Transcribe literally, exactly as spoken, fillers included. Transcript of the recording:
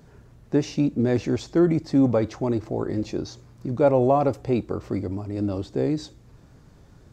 This sheet measures thirty-two by twenty-four inches. You've got a lot of paper for your money in those days.